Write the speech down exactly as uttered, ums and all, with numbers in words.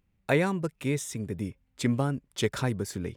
ꯑꯌꯥꯝꯕ ꯀꯦꯁꯁꯤꯡꯗꯗꯤ, ꯆꯤꯝꯕꯥꯟ ꯆꯦꯈꯥꯢꯕꯁꯨ ꯂꯩ꯫